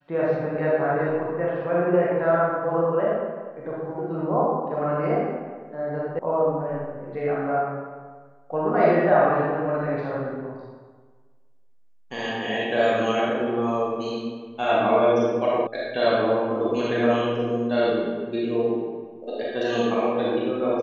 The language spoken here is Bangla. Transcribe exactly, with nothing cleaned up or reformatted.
Second year third year fourth year সবাই মিলে একটা বড় করে একটা ফটো তুলবো ক্যামেরা দিয়ে, যাতে যে আমরা করবো না এটা আমাদের মনে থাকে সারা জীবন। হ্যাঁ হ্যাঁ, এটা মনে রাখার জন্য এবং আহ, ভালো একজন ফটো, একটা বড় একটা ডকুমেন্টারি বানানোর জন্য একটা ভিডিও, একটা যেন ভালো একটা ভিডিওর ব্যবস্থা